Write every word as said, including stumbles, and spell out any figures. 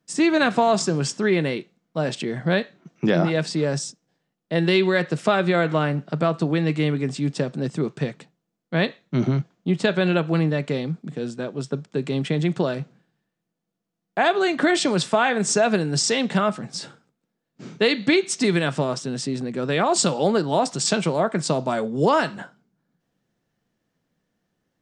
Stephen F. Austin was three and eight last year, right? Yeah. In the F C S. And they were at the five-yard line about to win the game against U T E P, and they threw a pick, right? Mm-hmm. U T E P ended up winning that game because that was the, the game-changing play. Abilene Christian was five and seven in the same conference. They beat Stephen F. Austin a season ago. They also only lost to Central Arkansas by one.